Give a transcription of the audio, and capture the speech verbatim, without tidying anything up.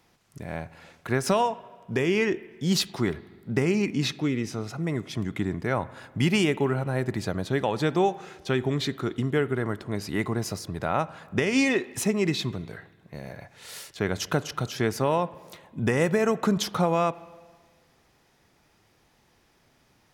네, 그래서 내일 이십구 일, 내일 이십구 일이 있어서 삼백육십육 일인데요. 미리 예고를 하나 해드리자면 저희가 어제도 저희 공식 그 인별그램을 통해서 예고를 했었습니다. 내일 생일이신 분들, 예, 저희가 축하 축하 추에서 네 배로 큰 축하와